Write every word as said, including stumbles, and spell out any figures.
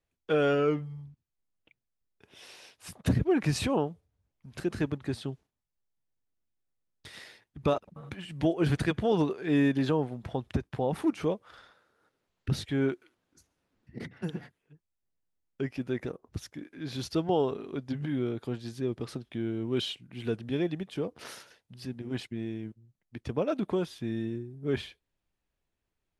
Euh, c'est une très bonne question, hein. Une très très bonne question. Bah, je- bon, je vais te répondre et les gens vont me prendre peut-être pour un fou, tu vois. Parce que, ok, d'accord. Parce que justement, au début, euh, quand je disais aux personnes que, ouais, je, je l'admirais limite, tu vois, ils me disaient, mais wesh, mais, mais t'es malade ou quoi? C'est, wesh.